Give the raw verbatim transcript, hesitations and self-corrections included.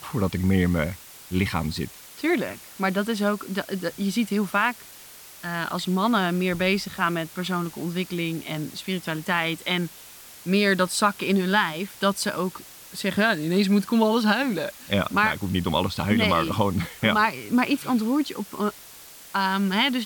voordat ik meer in mijn lichaam zit. Tuurlijk, maar dat is ook, je ziet heel vaak uh, als mannen meer bezig gaan met persoonlijke ontwikkeling en spiritualiteit en meer dat zakken in hun lijf, dat ze ook zeggen, ja, ineens moet ik om alles huilen. Ja, maar nou, ik hoef niet om alles te huilen, nee, maar gewoon... Ja. Maar, maar iets ontroert je op... Uh, um, hè, dus